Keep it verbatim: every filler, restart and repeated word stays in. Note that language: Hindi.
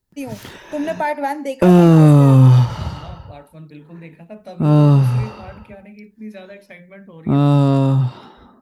हूँ। तुमने पार्ट वन देखा था ना उसका? हाँ, पार्ट वन बिल्कुल देखा था, तभी तो दूसरे पार्ट के आने की इतनी ज्यादा एक्साइटमेंट हो रही है मुझे।